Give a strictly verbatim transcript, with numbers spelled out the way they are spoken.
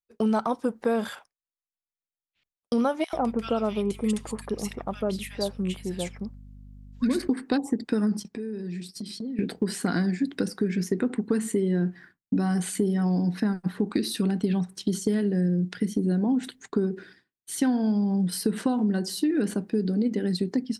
On a un peu peur. On avait un peu peur, la vérité, mais je trouve qu'on s'est un peu habitué à son utilisation. Moi, je trouve pas cette peur un petit peu euh, justifiée. Je trouve ça injuste parce que je sais pas pourquoi c'est, euh, ben, c'est, on fait un focus sur l'intelligence artificielle euh, précisément. Je trouve que si on se forme là-dessus, euh, ça peut donner des résultats qui sont